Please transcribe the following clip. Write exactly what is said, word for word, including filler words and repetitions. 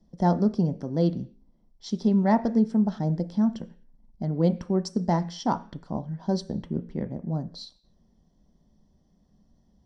Without looking at the lady, she came rapidly from behind the counter and went towards the back shop to call her husband, who appeared at once.